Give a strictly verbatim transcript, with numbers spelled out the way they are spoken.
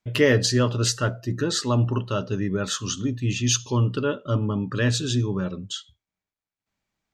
Aquests i altres tàctiques l'han portat a diversos litigis contra amb empreses i governs.